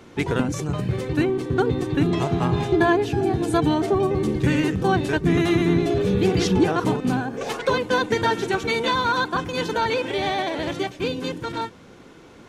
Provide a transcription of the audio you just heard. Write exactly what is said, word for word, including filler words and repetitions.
Прекрасно ты, только ты, ага. Даришь мне заботу, ты, только ты, веришь мне охотно. Только ты так ждешь меня, так не ждали прежде, и никто так.